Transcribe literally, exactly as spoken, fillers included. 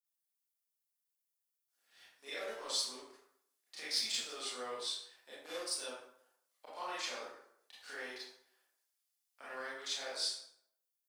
The outermost loop takes each of those rows and builds them upon each other to create an array which has